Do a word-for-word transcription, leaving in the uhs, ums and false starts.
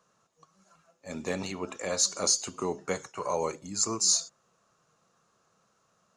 And then he would ask us to go back to our easels.